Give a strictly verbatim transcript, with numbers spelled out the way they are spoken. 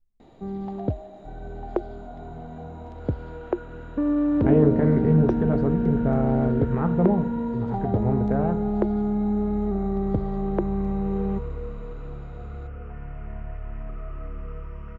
ايا كان ايه المشكله يا صديقي، انت معاك ضمان، معاك الضمان بتاعك.